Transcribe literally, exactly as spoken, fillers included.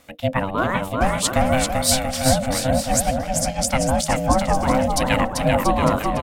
Keep it alive. First, good news. And most important, to get up to get